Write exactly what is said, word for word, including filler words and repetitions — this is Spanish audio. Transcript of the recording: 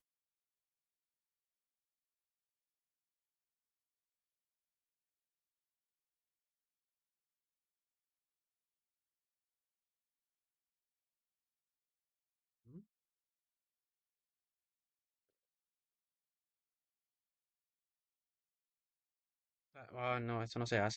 Ujú. Ah, no, eso no se hace.